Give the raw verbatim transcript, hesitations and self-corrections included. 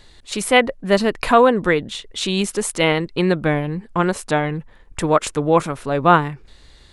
She said that at Cowan Bridge she used to stand in the burn on a stone to watch the water flow by.